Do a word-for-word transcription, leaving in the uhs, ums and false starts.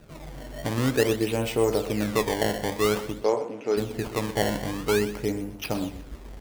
any television show documented the lives of various people, including Stephen Hawking and Boey Kim Cheng.